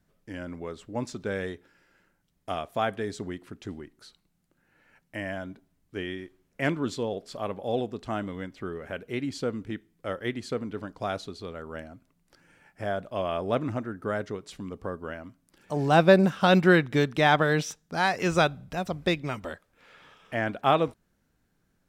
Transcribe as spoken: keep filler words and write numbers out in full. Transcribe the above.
and was once a day, uh, five days a week for two weeks. And the end results out of all of the time we went through, I had eighty-seven people, or eighty-seven different classes that I ran, had uh, eleven hundred graduates from the program. eleven hundred, good gabbers. That is a, that's a big number. And out of